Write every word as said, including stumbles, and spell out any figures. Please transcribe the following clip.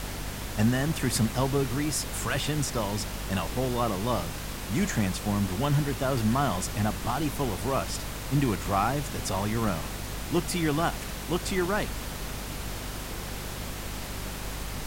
And then through some elbow grease, fresh installs, and a whole lot of love, you transformed one hundred thousand miles and a body full of rust into a drive that's all your own. Look to your left, look to your right.